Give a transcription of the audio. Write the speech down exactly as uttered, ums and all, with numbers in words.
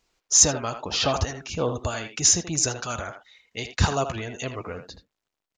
Selmak was shot and killed by Giuseppe Zangara, a Calabrian immigrant.